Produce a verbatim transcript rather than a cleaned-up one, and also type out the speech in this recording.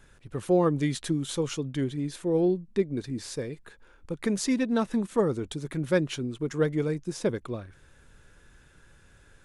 He performed these two social duties for old dignity's sake, but conceded nothing further to the conventions which regulate the civic life.